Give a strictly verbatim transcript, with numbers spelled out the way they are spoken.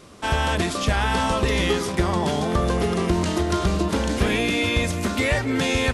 His child is gone. Please forgive me.